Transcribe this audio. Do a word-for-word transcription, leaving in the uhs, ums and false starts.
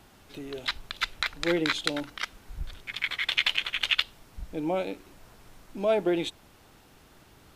the uh, braiding stone. And my my braiding